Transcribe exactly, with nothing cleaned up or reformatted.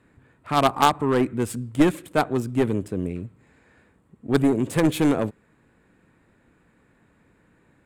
how to operate this gift that was given to me with the intention of